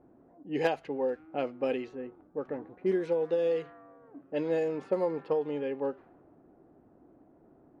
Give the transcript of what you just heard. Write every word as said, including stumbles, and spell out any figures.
you have to work. I have buddies, they work on computers all day, and then some of them told me they work